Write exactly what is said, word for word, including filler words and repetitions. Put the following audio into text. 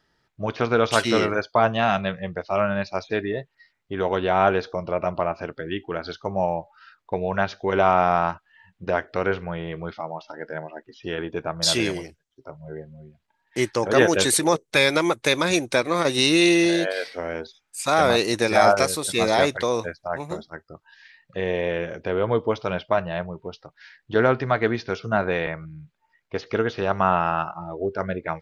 Muchos de los actores Sí, de España han- em- empezaron en esa serie y luego ya les contratan para hacer películas. Es como, como una escuela de actores muy, muy famosa que tenemos aquí. Sí, Élite también ha tenido mucho sí. éxito. Muy bien, muy bien. Y toca Oye, te- muchísimos tema- temas internos allí, eso es. Temas ¿sabes? Y de la alta sociales, temas que sociedad y afectan. todo. Exacto, Ujú. exacto. Eh, te veo muy puesto en España, eh, muy puesto. Yo la última que he visto es una de, mm, que es- creo que se llama uh, Good American